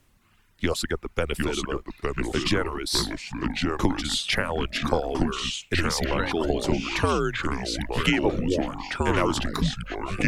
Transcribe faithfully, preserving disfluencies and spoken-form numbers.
You also get the benefit of a, benefit a generous, a generous coach's challenge call where an easy goal was overturned. He gave up one, and that was the